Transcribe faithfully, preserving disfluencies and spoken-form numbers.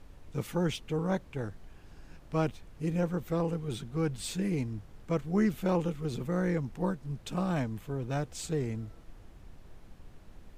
the first director, but he never felt it was a good scene. But we felt it was a very important time for that scene.